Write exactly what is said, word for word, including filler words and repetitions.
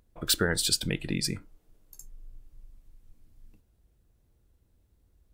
experience just to make it easy.